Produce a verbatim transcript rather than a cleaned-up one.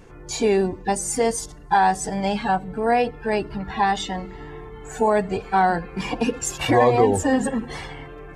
to assist us, and they have great, great compassion for the, our experiences. Struggle.